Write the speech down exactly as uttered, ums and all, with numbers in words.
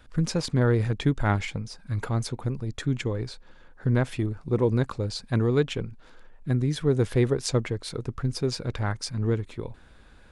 Princess Mary had two passions, and consequently two joys, her nephew, little Nicholas, and religion, and these were the favorite subjects of the prince's attacks and ridicule.